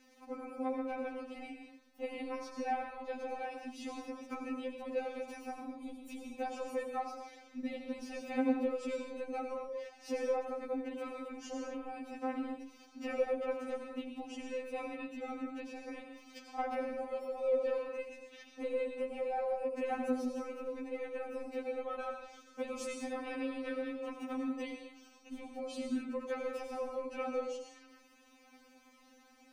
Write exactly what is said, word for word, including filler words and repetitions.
pero sinceramente es imposible porque a veces encontrados